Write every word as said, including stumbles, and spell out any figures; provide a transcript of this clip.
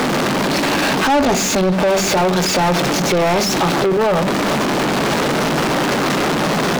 How does Singapore sell herself to the rest of the world?